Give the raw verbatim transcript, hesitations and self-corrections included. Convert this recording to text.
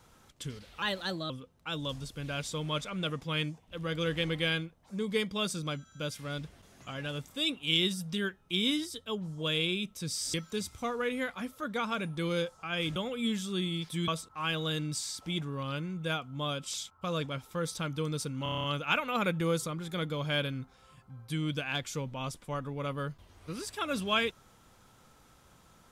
Dude, I, I love I love the spin dash so much. I'm never playing a regular game again. New Game Plus is my best friend. Alright, now the thing is, there is a way to skip this part right here. I forgot how to do it. I don't usually do Lost Island speedrun that much. Probably like my first time doing this in months. I don't know how to do it, so I'm just gonna go ahead and do the actual boss part or whatever. Does this count as white?